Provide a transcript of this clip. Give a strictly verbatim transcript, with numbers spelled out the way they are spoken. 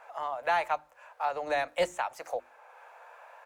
อ๋อได้ครับโรงแรม เอส สามสิบหก